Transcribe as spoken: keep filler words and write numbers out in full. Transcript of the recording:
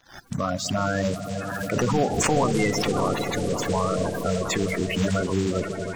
last night. But the whole full N B A is too much to this one, uh, two or three p m I believe. Like,